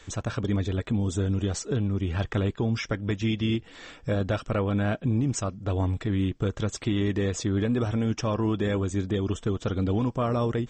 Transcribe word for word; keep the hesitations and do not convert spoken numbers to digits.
ساعت خبری مجله کې موزه نوري نوري هر کله کوم شپږ بجې دي د خبرونه نیم ساعت دوام کوي. په ترڅ کې د سویډن د بهرنیو چارو د وزیر د ورسته څرګندونو په اړه اوري